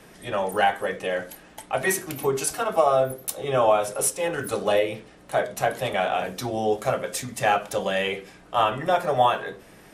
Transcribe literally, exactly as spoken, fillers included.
you know, rack right there. I basically put just kind of a, you know, a, a standard delay type type thing, a, a dual kind of a two-tap delay. Um, you're not going to want